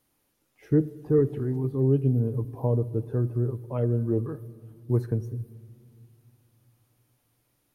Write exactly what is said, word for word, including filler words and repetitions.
Tripp Territory was originally a part of the territory of Iron River, Wisconsin.